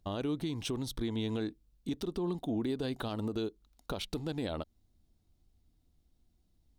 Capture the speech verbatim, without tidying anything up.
ആരോഗ്യ ഇൻഷുറൻസ് പ്രീമിയങ്ങൾ ഇത്രത്തോളം കൂടിയതായി കാണുന്നത് കഷ്ടം തന്നെയാണ്.